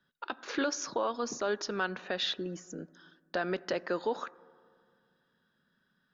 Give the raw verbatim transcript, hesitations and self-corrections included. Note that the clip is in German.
Abflussrohre sollte man verschließen, damit der Geruch